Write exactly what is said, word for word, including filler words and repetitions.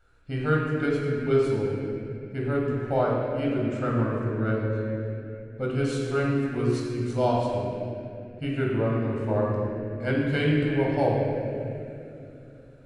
He heard the distant whistling, he heard the quiet, even tremor of the rails, but his strength was exhausted. He could run no farther, and came to a halt.